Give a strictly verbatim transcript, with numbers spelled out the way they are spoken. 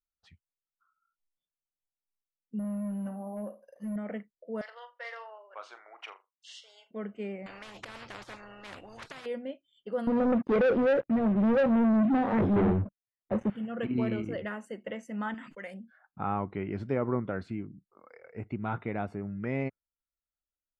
No, no recuerdo, pero... Hace mucho. Sí, porque me encanta, o sea, me gusta irme y cuando no me quiero ir, me obligo a mí misma a ir. Así que no recuerdo, o sea, era hace tres semanas por ahí. Ah, ok, eso te iba a preguntar, si estimás que era hace un mes.